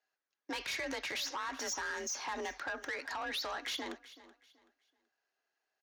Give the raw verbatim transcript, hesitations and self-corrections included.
Make sure that your slide designs have an appropriate color selection.